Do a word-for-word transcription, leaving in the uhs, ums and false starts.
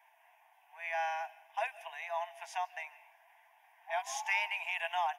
We are hopefully on for something outstanding here tonight.